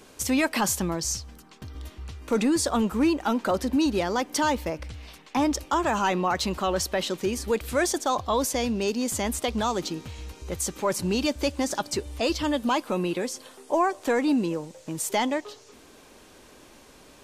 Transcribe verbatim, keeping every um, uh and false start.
to your customers. Produce on green uncoated media like Tyvek and other high-margin color specialties with versatile O S E MediaSense technology that supports media thickness up to eight hundred micrometers or thirty mil in standard,